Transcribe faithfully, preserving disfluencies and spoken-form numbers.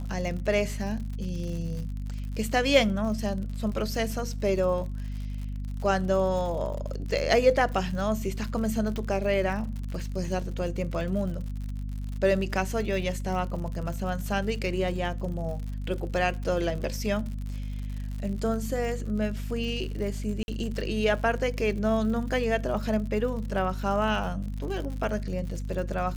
a la empresa, y que está bien, ¿no? O sea, son procesos, pero cuando te, hay etapas, ¿no? Si estás comenzando tu carrera, pues puedes darte todo el tiempo del mundo. Pero en mi caso yo ya estaba como que más avanzando y quería ya como recuperar toda la inversión. Entonces me fui, decidí, y, y aparte que no nunca llegué a trabajar en Perú, trabajaba, tuve algún par de clientes, pero trabajaba